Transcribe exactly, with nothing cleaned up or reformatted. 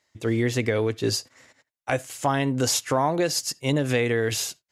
three years ago, which is I find the strongest innovators